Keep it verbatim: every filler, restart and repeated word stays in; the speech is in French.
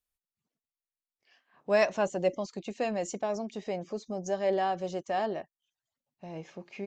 Ouais, enfin, ça dépend ce que tu fais, mais si par exemple tu fais une fausse mozzarella végétale, euh, il faut cuire